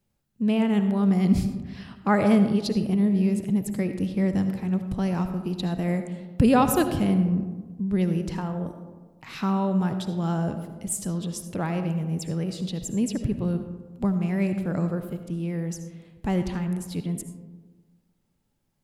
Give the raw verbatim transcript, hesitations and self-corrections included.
man and woman are in each of the interviews, and it's great to hear them kind of play off of each other. But you also can really tell how much love is still just thriving in these relationships. And these are people who were married for over fifty years by the time the students